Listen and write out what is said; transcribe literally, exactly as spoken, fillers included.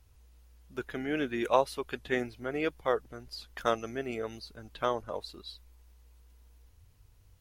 The community also contains many apartments, condominiums and townhouses.